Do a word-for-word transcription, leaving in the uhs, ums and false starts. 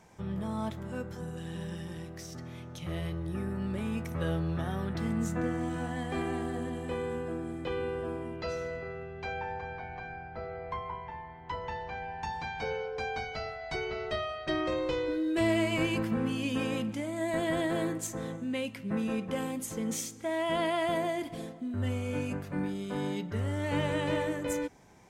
Not perplexed, can you make the mountains dance? Make me dance, make me dance instead, make me dance.